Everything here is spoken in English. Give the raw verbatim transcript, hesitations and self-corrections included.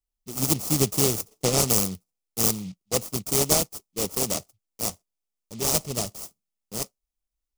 you can see the tears forming in, what's the tear duct? The tear duct, yeah. And the aqueduct, yep.